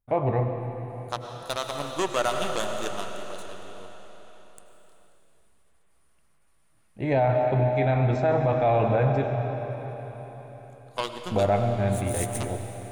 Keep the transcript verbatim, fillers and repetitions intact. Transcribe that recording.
Apa bro? Kat- Kata temen gue barangnya banjir nanti pas lagi itu. Iya, kemungkinan besar bakal banjir Kalau gitu nggak barang nanti I P O.